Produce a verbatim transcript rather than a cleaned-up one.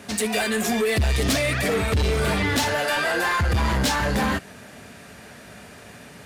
언젠가는 후회하게 될 거야.